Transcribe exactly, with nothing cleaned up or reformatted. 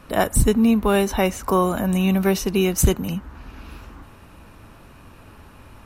at Sydney Boys High School and the University of Sydney.